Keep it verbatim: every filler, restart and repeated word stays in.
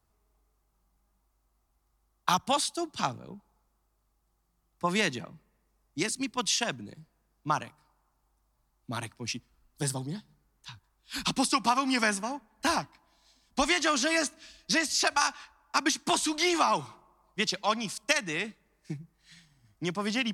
Apostoł Paweł powiedział, jest mi potrzebny Marek. Marek musi, wezwał mnie? Tak. Apostoł Paweł mnie wezwał? Tak. Powiedział, że jest, że jest trzeba, abyś posługiwał. Wiecie, oni wtedy nie powiedzieli